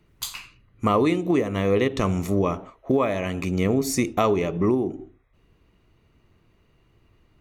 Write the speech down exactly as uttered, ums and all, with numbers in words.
Mawingu yanayoleta mvua huwa ya rangi nyeusi au ya bluu?